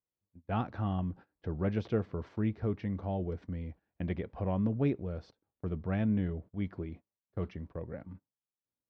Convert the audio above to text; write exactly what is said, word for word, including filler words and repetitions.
dot com to register for a free coaching call with me and to get put on the wait list for the brand new weekly coaching program.